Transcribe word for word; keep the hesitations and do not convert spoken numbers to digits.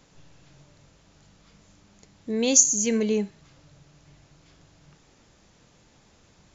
месть земли